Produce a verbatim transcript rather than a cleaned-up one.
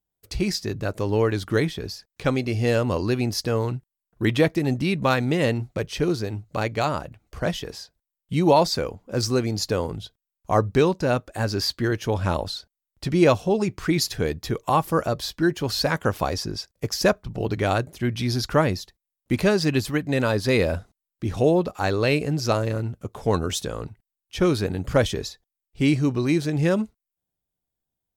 tasted that the Lord is gracious, coming to him a living stone, rejected indeed by men, but chosen by God, precious. You also, as living stones, are built up as a spiritual house, to be a holy priesthood, to offer up spiritual sacrifices acceptable to God through Jesus Christ. Because it is written in Isaiah, Behold, I lay in Zion a cornerstone, chosen and precious. He who believes in him